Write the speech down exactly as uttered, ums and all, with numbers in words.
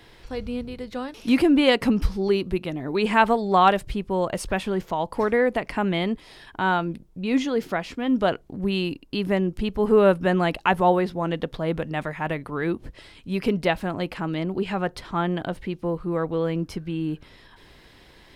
play D and D to join? You can be a complete beginner. We have a lot of people, especially fall quarter, that come in, um, usually freshmen, but we even people who have been like, I've always wanted to play but never had a group. You can definitely come in. We have a ton of people who are willing to be